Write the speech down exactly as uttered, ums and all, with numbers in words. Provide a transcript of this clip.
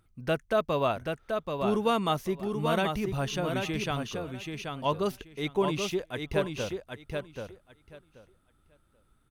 दत्ता पवार दत्ता पवार पूर्वा मासिक मराठी भाषा विशेषांक विशेषांक ऑगस्ट एकोणीसशे अठ्ठ्यात्तर